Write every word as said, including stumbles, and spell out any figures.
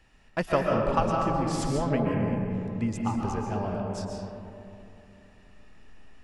I felt them positively swarming in me, these opposite elements.